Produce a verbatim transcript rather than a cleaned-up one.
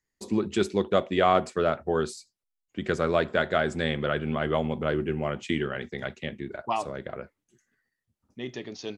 just looked up the odds for that horse because I like that guy's name, but I didn't, I almost, but I didn't want to cheat or anything. I can't do that. Wow. So I got it. Nate Dickinson.